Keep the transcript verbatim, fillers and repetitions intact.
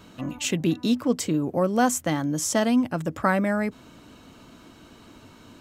should be equal to or less than the setting of the primary